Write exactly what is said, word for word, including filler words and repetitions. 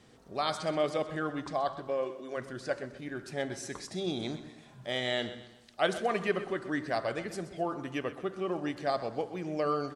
Last time I was up here, we talked about, we went through Second Peter ten to sixteen, and I just want to give a quick recap. I think it's important to give a quick little recap of what we learned